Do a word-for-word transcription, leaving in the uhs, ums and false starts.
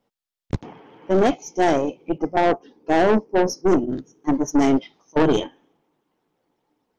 The next day it developed gale-force winds and was named Claudia.